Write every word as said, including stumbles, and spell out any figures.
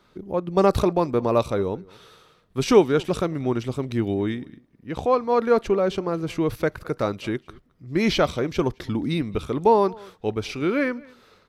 עוד מנת חלבון במהלך היום. ושוב, יש לכם מימון, יש לכם גירוי, יכול מאוד להיות שאולי יש שם איזשהו אפקט קטנצ'יק. מי שהחיים שלו תלויים בחלבון או בשרירים,